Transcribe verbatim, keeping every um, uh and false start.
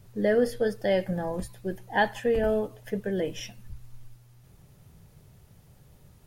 Lewis was diagnosed with atrial fibrillation.